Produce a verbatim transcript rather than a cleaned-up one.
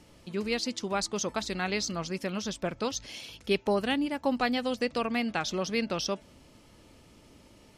Lluvias y chubascos ocasionales, nos dicen los expertos, que podrán ir acompañados de tormentas. Los vientos